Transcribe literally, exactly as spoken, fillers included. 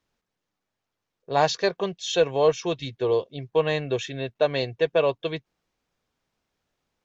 L'Husker conservò il suo titolo, imponendosi nettamente per otto vittorie.